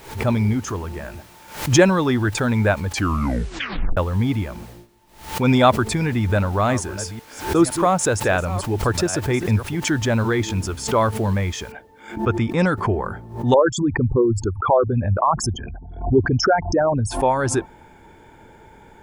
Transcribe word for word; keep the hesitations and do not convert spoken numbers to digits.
becoming neutral again, generally returning that material stellar medium. When the opportunity then arises, those processed atoms will participate in future generations of star formation, but the inner core, largely composed of carbon and oxygen, will contract down as far as it